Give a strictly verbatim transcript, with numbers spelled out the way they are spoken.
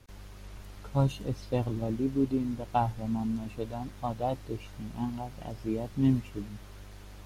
کاش استقلالی بودیم به قهرمان نشدن عادت داشتیم انقدر اذیت نمیشدیم